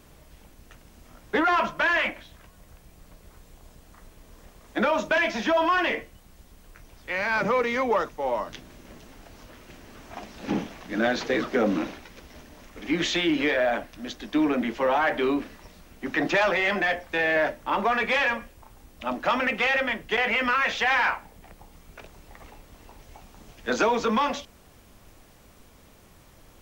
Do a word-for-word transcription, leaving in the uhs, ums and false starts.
He robs banks. And those banks is your money. Yeah, and who do you work for? The United States government. But if you see uh, Mister Doolin before I do, you can tell him that uh, I'm gonna get him. I'm coming to get him, and get him I shall. There's those amongst